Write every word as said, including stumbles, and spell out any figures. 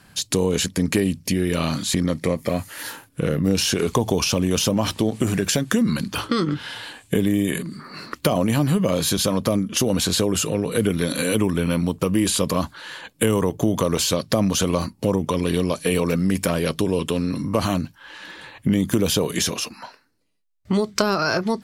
Sitten on sitten keittiö ja siinä tuota, myös kokoussali, jossa mahtuu yhdeksänkymmentä. Hmm. Eli tämä on ihan hyvä. Se sanotaan, Suomessa se olisi ollut edullinen, mutta viisisataa euroa kuukaudessa tämmöisellä porukalla, jolla ei ole mitään ja tulot on vähän, niin kyllä se on iso summa. Mutta, mutta